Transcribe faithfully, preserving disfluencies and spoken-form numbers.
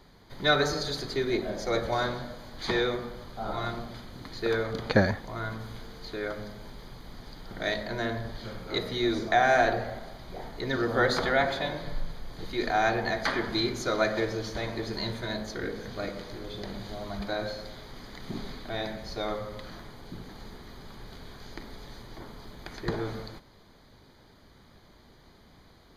No, this is just a two beat. So like one, two, one, two, okay. one, two, right? And then if you add in the reverse direction, if you add an extra beat, so like there's this thing, there's an infinite sort of like division going like this, right? So two.